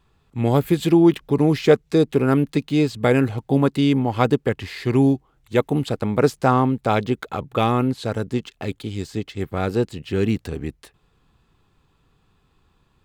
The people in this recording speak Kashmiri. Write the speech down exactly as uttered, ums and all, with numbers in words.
محٲفظ روٗدۍ کنۄہ شیتھ تہٕ ترُنمنتھ کِس بین الحکوٗمتی معاہدٕ پٮ۪ٹھٕ شروٗع یکُم ستمبرس تام تاجک افغان سرحدٕچ اَکہِ حصٕچ حفاظت جٲری تھٲوِتھ۔